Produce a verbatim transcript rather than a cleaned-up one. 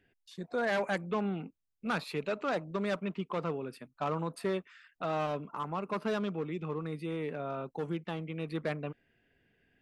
সে তো এ- একদম, না সেটা তো একদমই আপনি ঠিক কথা বলেছেন। কারণ হচ্ছে আহ আমার কথাই আমি বলি, ধরুন এই যে কোভিড নাইন্টিনের যে প্যান্ডামিক